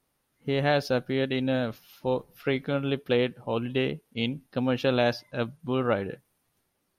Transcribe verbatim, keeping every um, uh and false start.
He has appeared in a frequently played Holiday Inn commercial as a bull rider.